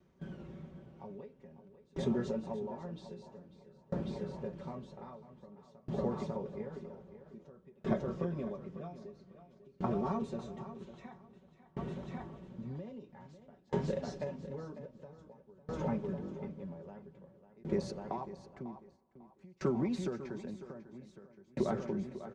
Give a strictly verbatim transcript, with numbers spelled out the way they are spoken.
awaken. So there's an alarm system that comes out from the cortical area. Hyperthermia, what it does is allows us to protect many aspects of this, and we're, that's what we're trying to do in, in my laboratory. It's up to future researchers and current researchers to actually